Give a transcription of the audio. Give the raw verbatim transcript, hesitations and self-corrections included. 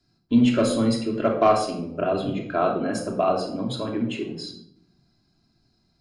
Indicações que ultrapassem o prazo indicado nesta base não são admitidas.